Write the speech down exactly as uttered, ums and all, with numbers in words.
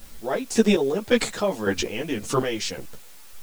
right to the Olympic coverage and information.